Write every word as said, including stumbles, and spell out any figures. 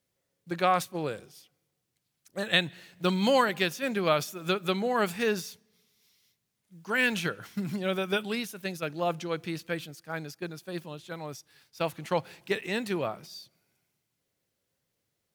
the gospel is. And, and the more it gets into us, the, the more of his grandeur, you know, that, that leads to things like love, joy, peace, patience, kindness, goodness, faithfulness, gentleness, self-control, get into us.